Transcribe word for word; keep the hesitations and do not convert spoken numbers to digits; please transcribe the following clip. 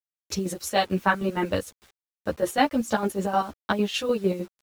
of certain family members. But the circumstances are, I assure you,